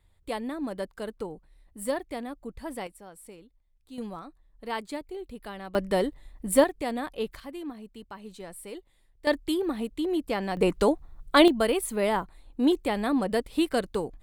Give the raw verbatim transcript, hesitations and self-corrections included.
त्यांना मदत करतो जर त्यांना कुठं जायचं असेल किंवा राज्यातील ठिकाणाबद्दल जर त्यांना एखादी माहिती पाहिजे असेल तर ती माहिती मी त्यांना देतो आणि बरेच वेळा मी त्यांना मदतही करतो.